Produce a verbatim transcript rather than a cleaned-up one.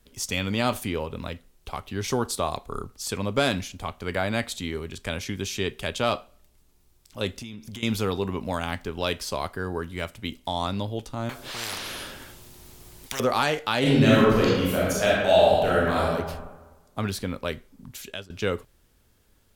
stand in the outfield and like talk to your shortstop or sit on the bench and talk to the guy next to you and just kind of shoot the shit, catch up. Like team games that are a little bit more active, like soccer, where you have to be on the whole time. Brother, I, I never played defense at all during my, like, I'm just going to, like, as a joke,